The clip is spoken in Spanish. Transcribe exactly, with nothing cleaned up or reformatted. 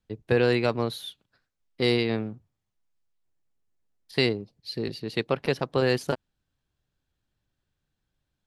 Eh, Pero digamos, em, sí, sí, sí, sí, porque esa puede estar